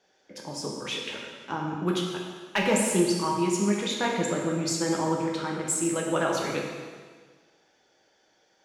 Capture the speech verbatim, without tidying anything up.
to also worship her. Um, which I guess seems obvious in retrospect, because like when you spend all of your time at sea, like what else are you